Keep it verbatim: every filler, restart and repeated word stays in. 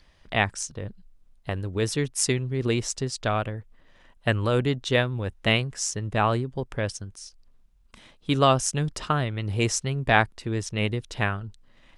accident, and the wizard soon released his daughter and loaded Jem with thanks and valuable presents. He lost no time in hastening back to his native town